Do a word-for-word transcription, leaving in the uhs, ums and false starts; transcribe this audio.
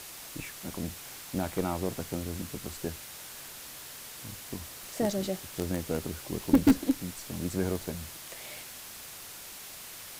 když jako nějaký názor, tak ten řezník to prostě se řeže. Přes něj to je trošku jako víc, víc, víc vyhrocený.